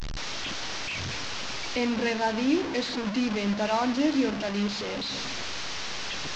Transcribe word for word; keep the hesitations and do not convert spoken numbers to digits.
En regadiu es cultiven taronges i hortalisses.